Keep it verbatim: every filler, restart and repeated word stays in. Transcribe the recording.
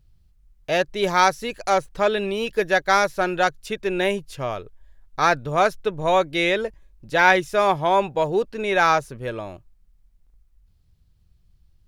ऐतिहासिक स्थल नीक जकाँ संरक्षित नहि छल आ ध्वस्त भऽ गेल जाहिसँ हम बहुत निराश भेलहुँ।